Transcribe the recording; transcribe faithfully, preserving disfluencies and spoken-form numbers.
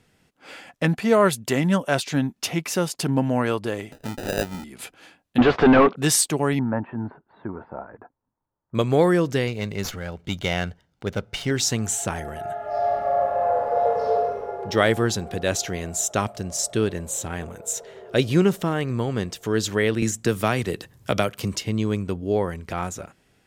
N P R's Daniel Estrin takes us to Memorial Day in Tel Aviv. And just a note, this story mentions suicide. Memorial Day in Israel began with a piercing siren. Drivers and pedestrians stopped and stood in silence, a unifying moment for Israelis divided about continuing the war in Gaza.